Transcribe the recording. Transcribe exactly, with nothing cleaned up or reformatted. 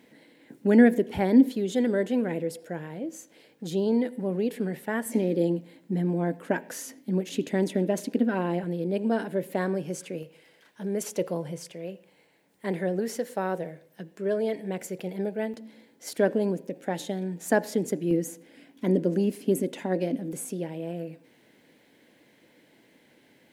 Winner of the PEN Fusion Emerging Writers Prize, Jean will read from her fascinating memoir, Crux, in which she turns her investigative eye on the enigma of her family history, a mystical history, and her elusive father, a brilliant Mexican immigrant struggling with depression, substance abuse, and the belief he is a target of the C I A.